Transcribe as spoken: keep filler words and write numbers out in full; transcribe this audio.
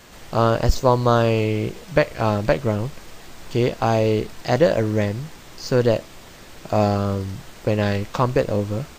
Uh, as for my back uh, background, okay, I added a ramp so that um, when I comp it over,